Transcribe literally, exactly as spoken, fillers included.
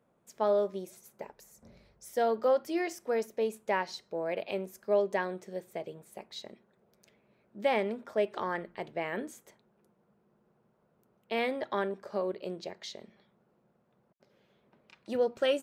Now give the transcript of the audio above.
follow these steps. So go to your Squarespace dashboard and scroll down to the settings section. Then click on Advanced and on Code Injection. You will place